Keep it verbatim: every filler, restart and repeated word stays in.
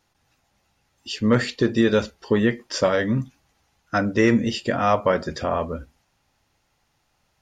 Ich möchte dir das Projekt zeigen, an dem ich gearbeitet habe.